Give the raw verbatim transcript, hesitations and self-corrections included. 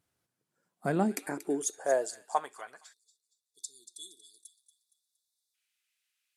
I like apples, pears and pomegranate.